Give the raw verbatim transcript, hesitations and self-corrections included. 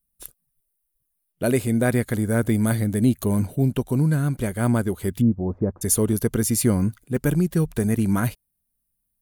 La legendaria calidad de imagen de Nikon, junto con una amplia gama de objetivos y accesorios de precisión, le permite obtener imágenes